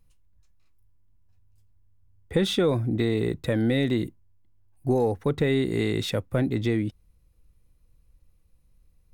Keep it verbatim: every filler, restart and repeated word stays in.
Peso nde tammere goo fotay e chappanɗe jewi.